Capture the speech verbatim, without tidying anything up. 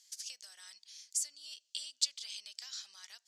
इसके दौरान सुनिए एकजुट रहने का हमारा